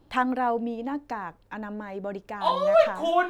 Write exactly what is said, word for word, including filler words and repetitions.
ทางเรามีหน้ากากอนามัยบริการนะคะคุณ